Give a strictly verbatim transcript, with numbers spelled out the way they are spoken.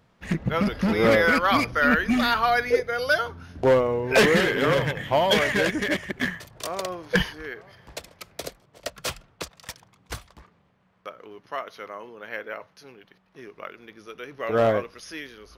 That was a clean air route there. You know how hard he hit that left? Whoa, what? Hard, nigga. Oh shit. Like with prop shot on, who would have had the opportunity. He was like them niggas up there. He brought right. all the precisions.